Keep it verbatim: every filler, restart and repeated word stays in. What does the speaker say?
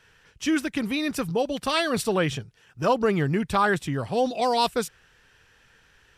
Choose the convenience of Mobile Tire Installation. They'll bring your new tires to your home or office